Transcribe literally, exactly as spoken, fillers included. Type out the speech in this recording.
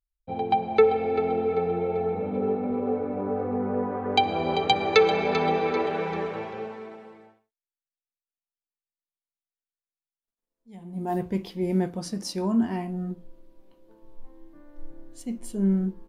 Ja, nimm eine bequeme Position ein. Sitzen